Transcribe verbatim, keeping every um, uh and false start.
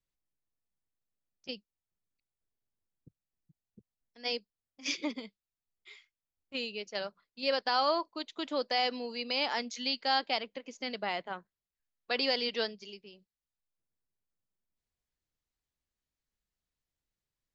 ठीक। नहीं। ठीक है चलो। ये बताओ, कुछ कुछ होता है मूवी में अंजलि का कैरेक्टर किसने निभाया था? बड़ी वाली जो अंजलि थी।